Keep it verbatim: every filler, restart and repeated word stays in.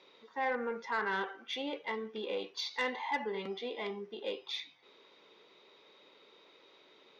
Ferrara-Montana G m B H and Hebling G m B H.